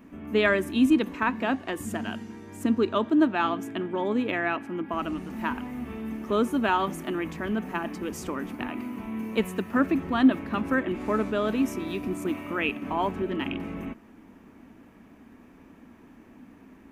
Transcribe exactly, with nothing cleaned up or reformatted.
They are as easy to pack up as set up. Simply open the valves and roll the air out from the bottom of the pad. Close the valves and return the pad to its storage bag. It's the perfect blend of comfort and portability so you can sleep great all through the night.